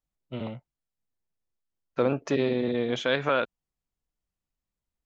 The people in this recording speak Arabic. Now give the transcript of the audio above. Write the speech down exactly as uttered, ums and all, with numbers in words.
مم. طب انت شايفة